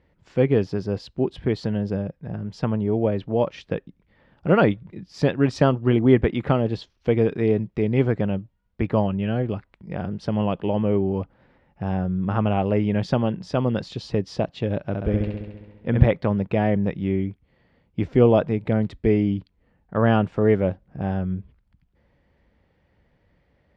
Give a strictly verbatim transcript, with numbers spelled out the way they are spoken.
figures as a sports person, as a um, someone you always watch, that I don't know, it really sounds really weird, but you kind of just figure that they're they're never going to be gone, you know, like um, someone like Lomu or um, Muhammad Ali, you know, someone someone that's just had such a, a big impact on the game that you you feel like they're going to be around forever. Um,